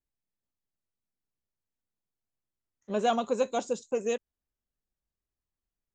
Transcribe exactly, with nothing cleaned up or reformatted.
Mas é uma coisa que gostas de fazer?